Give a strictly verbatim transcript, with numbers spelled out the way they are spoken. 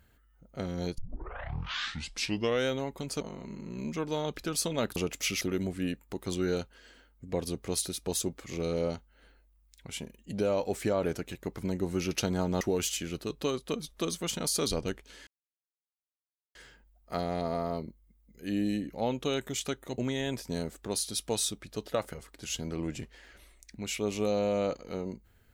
Yy, sprzedaje no, koncept Jordana Petersona, rzecz przyszły, który mówi, pokazuje w bardzo prosty sposób, że właśnie idea ofiary, takiego pewnego wyrzeczenia na przyszłości, że to, to, to, to jest właśnie asceza, tak? A, I on to jakoś tak umiejętnie, w prosty sposób i to trafia faktycznie do ludzi. Myślę, że